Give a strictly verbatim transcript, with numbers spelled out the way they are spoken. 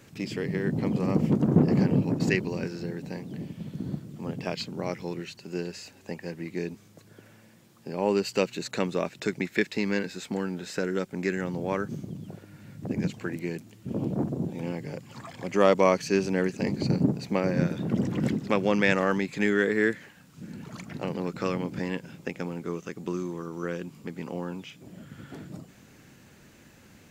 Piece right here, it comes off. It kind of stabilizes everything. I'm going to attach some rod holders to this. I think that'd be good. And all this stuff just comes off. It took me fifteen minutes this morning to set it up and get it on the water. I think that's pretty good. And I got my dry boxes and everything. So it's my uh, it's my one-man army canoe right here. I don't know what color I'm gonna paint it. I think I'm gonna go with like a blue or a red, maybe an orange.